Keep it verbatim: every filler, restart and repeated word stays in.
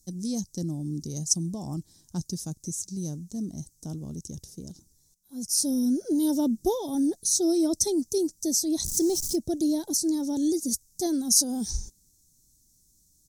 medveten om det som barn, att du faktiskt levde med ett allvarligt hjärtfel? Alltså när jag var barn så jag tänkte inte så jättemycket på det. Alltså när jag var liten, alltså